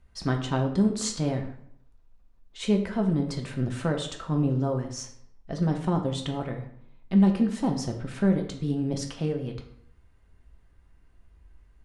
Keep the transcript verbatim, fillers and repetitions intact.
Yes, my child, don't stare. She had covenanted from the first to call me Lois, as my father's daughter, and I confess I preferred it to being Miss Caleid.